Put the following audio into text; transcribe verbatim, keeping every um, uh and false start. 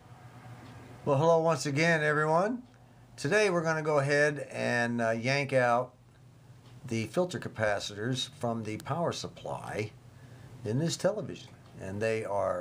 Well, hello once again, everyone. Today we're going to go ahead and uh, yank out the filter capacitors from the power supply in this television, and they are